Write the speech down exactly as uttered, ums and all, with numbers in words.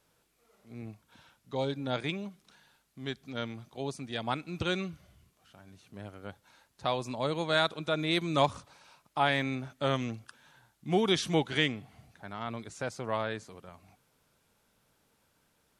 Ein goldener Ring mit einem großen Diamanten drin, wahrscheinlich mehrere tausend Euro wert. Und daneben noch ein ähm, Modeschmuckring, keine Ahnung, Accessorize oder